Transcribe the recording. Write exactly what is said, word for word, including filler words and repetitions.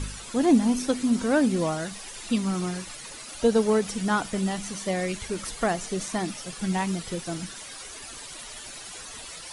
"What a nice-looking girl you are," he murmured, though the words had not been necessary to express his sense of her magnetism.